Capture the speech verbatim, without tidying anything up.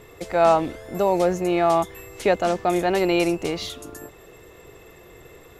Dolgozni a fiatalokkal, mivel nagyon érint és